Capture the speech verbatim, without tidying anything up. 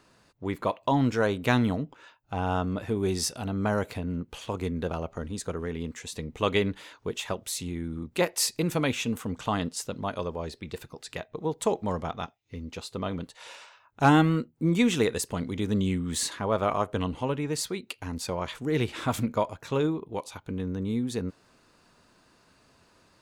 We've got Andre Gagnon, um, who is an American plugin developer, and he's got a really interesting plugin which helps you get information from clients that might otherwise be difficult to get. But we'll talk more about that in just a moment. Um, usually at this point we do the news. However, I've been on holiday this week, and so I really haven't got a clue what's happened in the news in